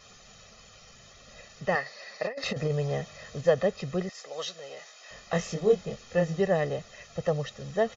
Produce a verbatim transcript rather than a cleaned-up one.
Да, раньше для меня задачи были сложные, а сегодня разбирали, потому что завтра